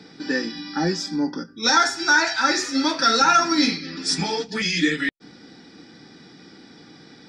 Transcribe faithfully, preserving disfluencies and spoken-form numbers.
Today, I smoke a... Last night, I smoked a lot of weed. Smoke weed every